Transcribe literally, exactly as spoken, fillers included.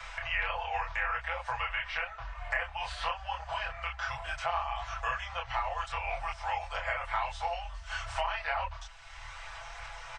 Danielle or Erica from eviction? And will someone win the coup d'etat, earning the power to overthrow the head of household? Find out